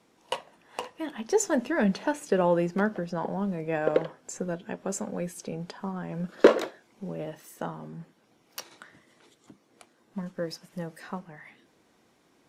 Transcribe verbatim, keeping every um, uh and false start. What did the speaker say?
Man, I just went through and tested all these markers not long ago so that I wasn't wasting time with um, markers with no color.